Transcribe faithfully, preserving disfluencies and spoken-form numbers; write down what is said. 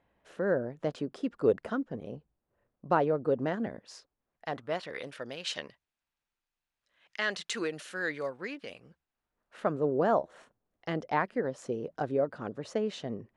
Prefer that you keep good company by your good manners and better information, and to infer your reading from the wealth and accuracy of your conversation